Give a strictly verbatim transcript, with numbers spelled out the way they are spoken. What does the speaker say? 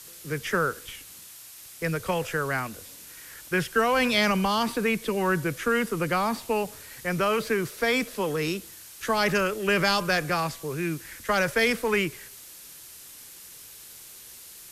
the church in the culture around us. This growing animosity toward the truth of the gospel and those who faithfully try to live out that gospel, who try to faithfully